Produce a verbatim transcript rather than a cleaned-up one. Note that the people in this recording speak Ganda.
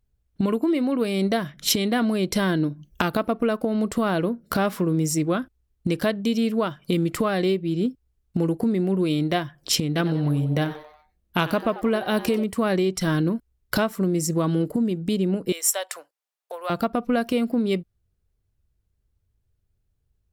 Mu lukumi mu lwenda kyenda mu etaano akapapula k'omutwalo kaafulumizibwa ne kaddirirwa emitwalo ebiri mu lukumi mu lwenda kyenda mu mwenda. Akapapula ak'emitwalo etaano kaafulumizibwa mu nkumi bbiri mu esatu olwo akapapula k'enkumi